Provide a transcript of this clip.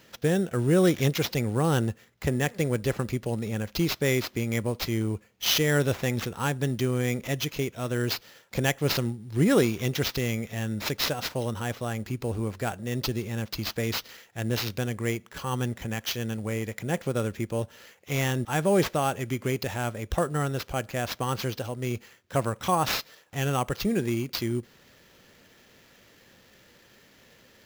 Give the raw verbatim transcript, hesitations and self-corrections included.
been a really interesting run connecting with different people in the N F T space, being able to share the things that I've been doing, educate others, connect with some really interesting and successful and high-flying people who have gotten into the N F T space. And this has been a great common connection and way to connect with other people. And I've always thought it'd be great to have a partner on this podcast, sponsors to help me cover costs, and an opportunity to